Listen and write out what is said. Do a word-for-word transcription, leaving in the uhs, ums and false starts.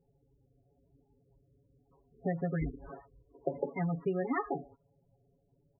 says the grandpa. And we'll see what happens.